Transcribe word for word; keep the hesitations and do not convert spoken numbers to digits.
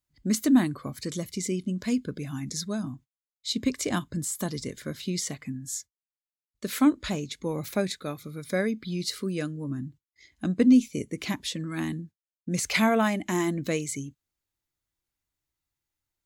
Mister Mancroft had left his evening paper behind as well. She picked it up and studied it for a few seconds. The front page bore a photograph of a very beautiful young woman, and beneath it the caption ran, Miss Caroline Ann Vasey.